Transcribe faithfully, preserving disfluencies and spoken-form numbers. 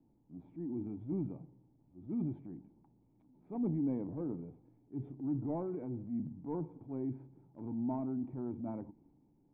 The street was Azusa, Azusa Street. Some of you may have heard of this. It's regarded as the birthplace of the modern charismatic